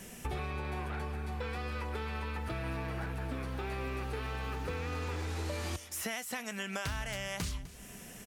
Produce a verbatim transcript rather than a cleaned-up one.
세상은 늘 말해